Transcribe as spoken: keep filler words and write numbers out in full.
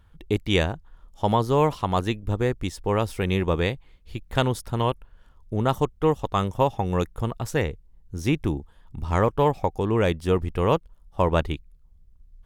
এতিয়া সমাজৰ সামাজিকভাৱে পিছপৰা শ্ৰেণীৰ বাবে শিক্ষানুষ্ঠানত ঊনসত্তৰ শতাংশ সংৰক্ষণ আছে, যিটো ভাৰতৰ সকলো ৰাজ্যৰ ভিতৰত সৰ্বাধিক।